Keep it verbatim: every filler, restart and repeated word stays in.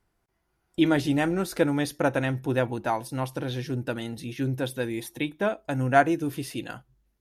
Imaginem-nos que només pretenem poder votar als nostres ajuntaments i juntes de districte en horari d'oficina.